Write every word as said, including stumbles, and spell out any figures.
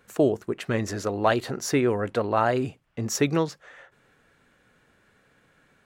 Fourth, which means there's a latency or a delay in signals.